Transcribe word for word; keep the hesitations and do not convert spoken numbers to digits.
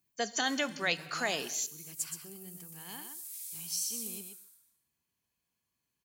The thunder break craze. 우리가 자고 있는 동안 열심히